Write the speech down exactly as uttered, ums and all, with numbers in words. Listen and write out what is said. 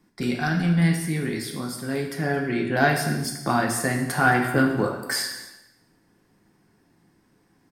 The anime series was later re-licensed by Sentai Filmworks.